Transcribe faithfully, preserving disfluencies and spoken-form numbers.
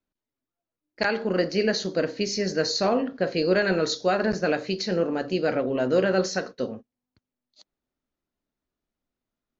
Cal corregir les superfícies de sòl que figuren en els quadres de la fitxa normativa reguladora del sector.